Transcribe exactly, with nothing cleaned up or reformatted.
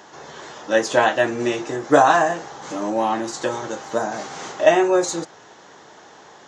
Let's try to make it right. Don't wanna start a fight. And we're so